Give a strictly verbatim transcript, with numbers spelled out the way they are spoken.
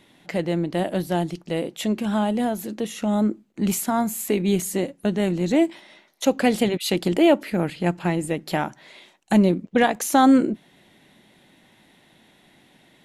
Akademide özellikle. Çünkü hali hazırda şu an lisans seviyesi ödevleri çok kaliteli bir şekilde yapıyor yapay zeka. Hani bıraksan